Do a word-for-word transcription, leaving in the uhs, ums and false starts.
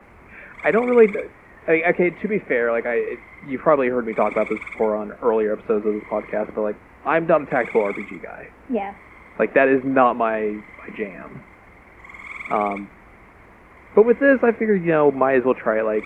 I don't really... I mean, okay, to be fair, like, I, you've probably heard me talk about this before on earlier episodes of this podcast, but, like, I'm not a tactical R P G guy. Yeah. Like, that is not my, my jam. Um, but with this, I figured, you know, might as well try it, like,